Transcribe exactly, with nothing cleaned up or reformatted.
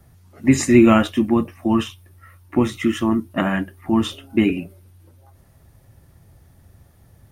This refers to both forced prostitution and forced begging.